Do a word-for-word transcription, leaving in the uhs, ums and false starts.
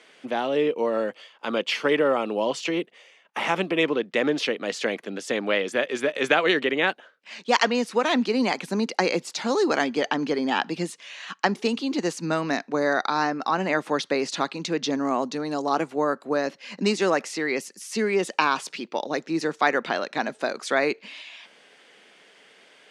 Valley or I'm a trader on Wall Street, I haven't been able to demonstrate my strength in the same way. Is that is that is that what you're getting at? Yeah, I mean, it's what I'm getting at because I mean, I, it's totally what I get. I'm getting at because I'm thinking to this moment where I'm on an Air Force base talking to a general, doing a lot of work with, and these are like serious, serious ass people. Like these are fighter pilot kind of folks, right?